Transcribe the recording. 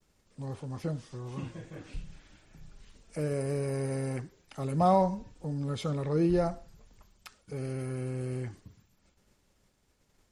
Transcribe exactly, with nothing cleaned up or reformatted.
no de formación, pero bueno. eh, Alemão, una lesión en la rodilla. Eh,